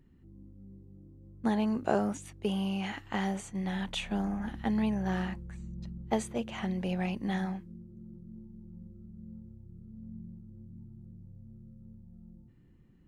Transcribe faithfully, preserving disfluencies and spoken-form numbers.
letting both be as natural and relaxed as they can be right now.